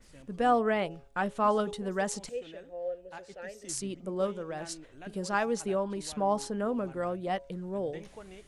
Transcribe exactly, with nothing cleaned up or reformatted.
The bell rang. I followed to the recitation hall and was assigned a seat below the rest, because I was the only small Sonoma girl yet enrolled.